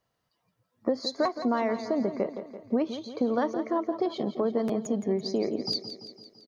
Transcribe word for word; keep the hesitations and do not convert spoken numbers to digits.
The Stratemeyer Syndicate wished to lessen competition for the Nancy Drew series.